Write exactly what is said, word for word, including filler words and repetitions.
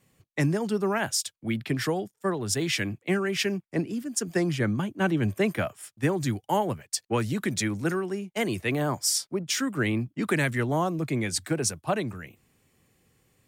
And they'll do the rest. Weed control, fertilization, aeration, and even some things you might not even think of. They'll do all of it, while you can do literally anything else. With TruGreen, you can have your lawn looking as good as a putting green.